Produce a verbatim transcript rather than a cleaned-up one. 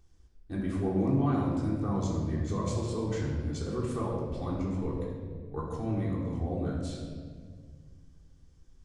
And before one mile and ten thousand of the exhaustless ocean has ever felt the plunge of hook or combing of the haul nets,